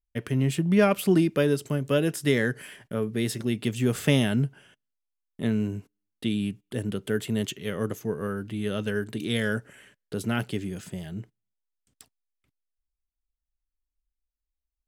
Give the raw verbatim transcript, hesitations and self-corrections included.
my opinion should be obsolete by this point, but it's there. Uh, basically, it gives you a fan, and the and the thirteen inch air or the four or the other the Air does not give you a fan.